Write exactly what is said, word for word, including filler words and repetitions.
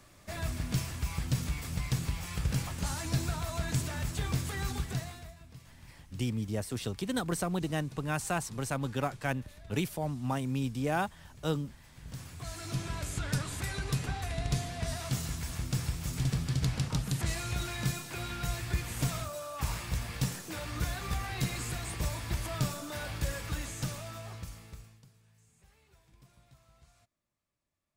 Di media sosial, kita nak bersama dengan pengasas bersama gerakan Reform My Media, Eng